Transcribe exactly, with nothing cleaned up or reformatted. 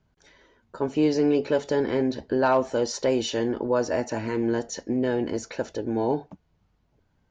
Confusingly, Clifton and Lowther station was at a hamlet known as Clifton Moor.